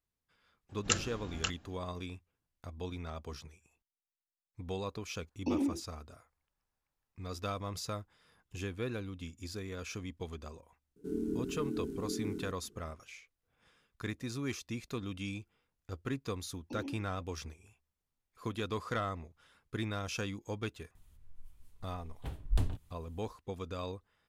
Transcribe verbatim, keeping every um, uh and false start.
Dodržiavali rituály a boli nábožní. Bola to však iba fasáda. Nazdávam sa, že veľa ľudí Izaiášovi povedalo: O čom to, prosím ťa, rozprávaš? Kritizuješ týchto ľudí a pritom sú takí nábožní. Chodia do chrámu, prinášajú obete. Áno, ale Boh povedal,